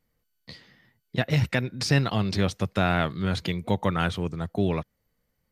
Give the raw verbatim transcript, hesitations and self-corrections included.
Ja ehkä sen ansiosta tämä myöskin kokonaisuutena kuulostaa